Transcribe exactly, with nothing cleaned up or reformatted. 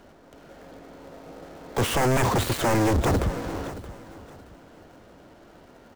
Пошел нахуй со своим ютуб.